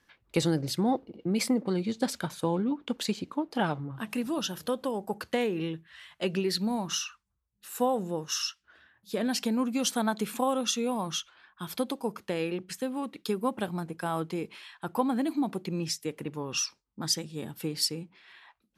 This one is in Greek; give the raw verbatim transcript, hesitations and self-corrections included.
Και στον εγκλισμό μη συνυπολογίζοντας καθόλου το ψυχικό τραύμα. Ακριβώς, αυτό το κοκτέιλ, εγκλισμός, φόβος και ένας καινούριος θανατηφόρος ιός. Αυτό το κοκτέιλ πιστεύω ότι, και εγώ πραγματικά ότι ακόμα δεν έχουμε αποτιμήσει τι ακριβώς μας έχει αφήσει.